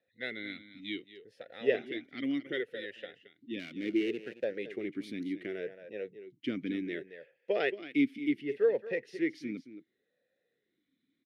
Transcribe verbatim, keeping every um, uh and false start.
No, no, no, you. I don't yeah. want to take, I don't want credit for your shine. Yeah, maybe eighty percent me, twenty percent you kind of, you know, jumping in there. But if if you throw a pick six in the